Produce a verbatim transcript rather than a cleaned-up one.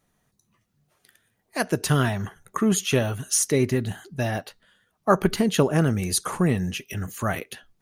At the time, Khrushchev stated that "our potential enemies cringe in fright".